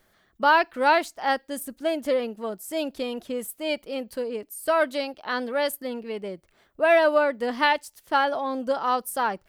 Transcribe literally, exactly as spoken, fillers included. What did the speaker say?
Buck rushed at the splintering wood, sinking his teeth into it, surging and wrestling with it. Wherever the hatch fell on the outside,